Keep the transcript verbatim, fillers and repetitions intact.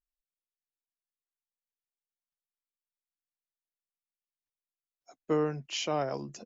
A burnt child.